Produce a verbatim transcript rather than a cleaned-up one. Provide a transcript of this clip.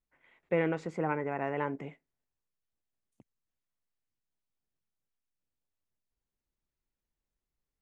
pero no sé si la van a llevar adelante.